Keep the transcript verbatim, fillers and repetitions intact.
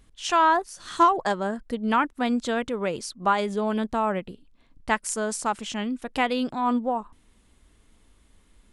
Charles, however, could not venture to raise by his own authority taxes sufficient for carrying on war.